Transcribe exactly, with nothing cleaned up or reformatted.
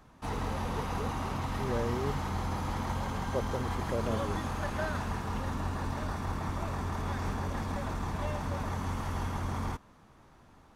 E aí, botando ficar na rua.